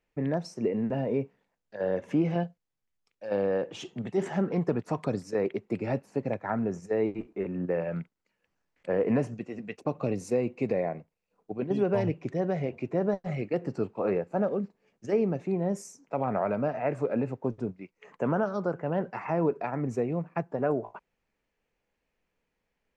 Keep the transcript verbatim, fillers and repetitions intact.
النفس لانها ايه، آه فيها، آه ش- بتفهم انت بتفكر ازاي، اتجاهات فكرك عامله ازاي، ال- آه الناس بت- بتفكر ازاي كده يعني. وبالنسبه اكيد بقى اه. للكتابه، هي الكتابه هي جت تلقائيه. فانا قلت زي ما في ناس طبعا علماء عرفوا يالفوا الكتب دي، طب ما انا اقدر كمان احاول اعمل زيهم حتى لو